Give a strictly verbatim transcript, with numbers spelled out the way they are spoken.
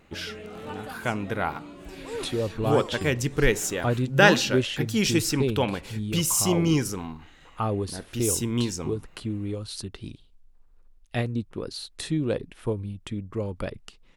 Хандра. Вот такая депрессия. Дальше, какие еще симптомы? Пессимизм. Пессимизм. And it was too late for me to draw back.